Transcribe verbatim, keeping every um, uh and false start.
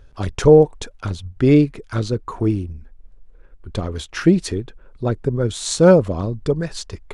I talked as big as a queen, but I was treated like the most servile domestic.